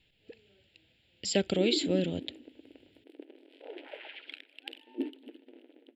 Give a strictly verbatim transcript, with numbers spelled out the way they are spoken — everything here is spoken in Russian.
закрой свой рот